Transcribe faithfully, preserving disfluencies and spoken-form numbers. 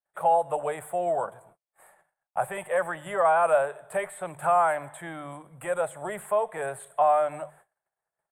called The Way Forward. I think every year I ought to take some time to get us refocused on